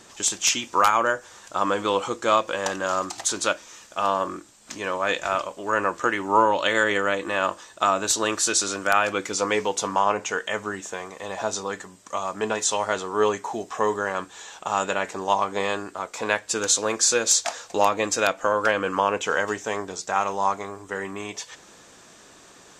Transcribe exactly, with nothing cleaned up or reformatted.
just a cheap router. Um, I'm able to hook up, and um, since I, um, you know, I uh, we're in a pretty rural area right now, uh, this Linksys is invaluable because I'm able to monitor everything, and it has a, like a, uh, Midnight Solar has a really cool program uh, that I can log in, uh, connect to this Linksys, log into that program, and monitor everything. Does data logging, very neat.